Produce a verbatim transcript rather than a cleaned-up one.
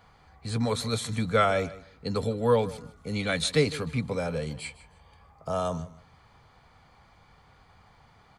He's the most listened to guy in the whole world in the United States for people that age. Um,